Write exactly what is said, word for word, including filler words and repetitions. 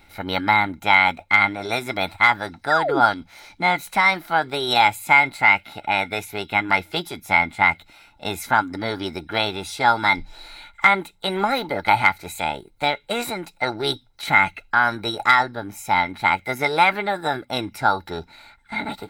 from your mom, Dad, and Elizabeth. Have a good one. Now it's time for the uh, soundtrack uh, this week, and my featured soundtrack is from the movie The Greatest Showman. And in my book, I have to say, there isn't a weak track on the album soundtrack. There's eleven of them in total, and I can